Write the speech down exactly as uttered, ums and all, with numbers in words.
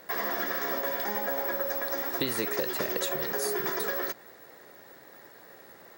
Physical attachments.